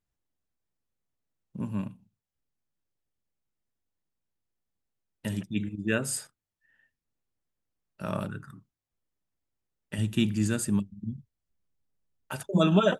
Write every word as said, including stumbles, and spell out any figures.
Mhm. Enrique Iglesias. Ah, d'accord. Enrique Iglesias, c'est Maluma. Attends, Maluma.